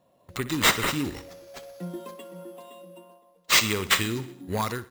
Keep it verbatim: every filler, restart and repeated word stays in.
produce the fuel. C O two, water,